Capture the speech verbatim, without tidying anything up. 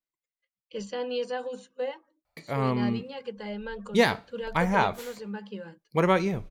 Esan iezaguzue zuen adinak eta eman kontakturako telefono zenbaki bat. What about you?